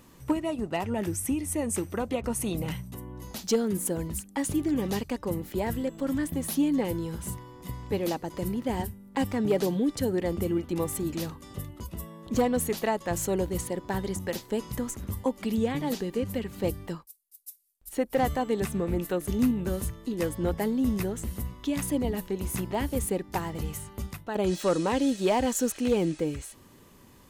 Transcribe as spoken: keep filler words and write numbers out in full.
puede ayudarlo a lucirse en su propia cocina. Johnson's ha sido una marca confiable por más de cien años, pero la paternidad ha cambiado mucho durante el último siglo. Ya no se trata solo de ser padres perfectos o criar al bebé perfecto. Se trata de los momentos lindos y los no tan lindos que hacen a la felicidad de ser padres, para informar y guiar a sus clientes.